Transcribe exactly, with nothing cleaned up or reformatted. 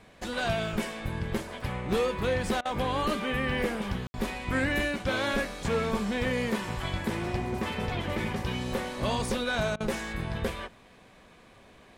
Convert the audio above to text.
Left the place I wanna be, bring it back to me. Oh, Celeste.